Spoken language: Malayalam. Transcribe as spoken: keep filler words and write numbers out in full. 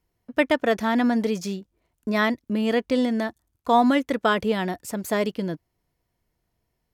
പ്രിയപ്പെട്ട പ്രധാനമന്ത്രി ജി, ഞാൻ മീററ്റിൽ നിന്ന് കോമൾ ത്രിപാഠിയാണ് സംസാരിക്കുന്നത്.